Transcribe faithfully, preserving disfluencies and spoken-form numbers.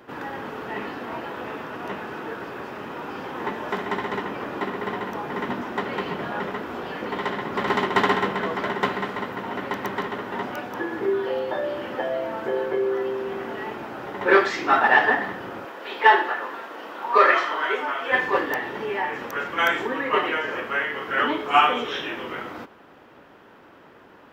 Próxima parada, Vicálvaro. Correspondencia con la línea nueve de metro.